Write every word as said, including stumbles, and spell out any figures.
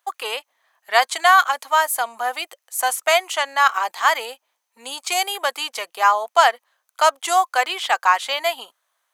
કે રચના અથવા સંભવિત સસ્પેન્શનના આધારે નીચેની બધી જગ્યાઓ પર કબજો કરી શકાશે નહીં.